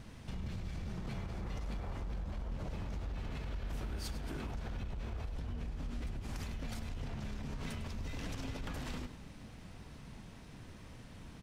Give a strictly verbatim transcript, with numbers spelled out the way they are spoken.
This will do.